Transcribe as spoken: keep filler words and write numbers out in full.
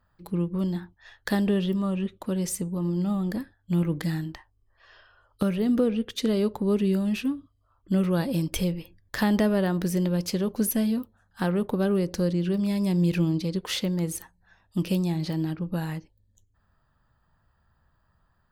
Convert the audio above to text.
kurubona kandi orurimi orurikukoresibwa munonga n'Oruganda. Orurembe orurikukirayo kuba oruyonjo n'orwa Entebbe kandi abarambuzi nibakira okuzayo ahabw'okuba rwetooriirwe emyanya mirungi erikushemeza nk'enyanja na Rubaare.